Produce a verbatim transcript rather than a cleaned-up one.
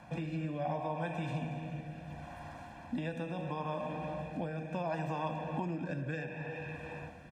وعظمته ليتدبر ويتعظ أولو الألباب.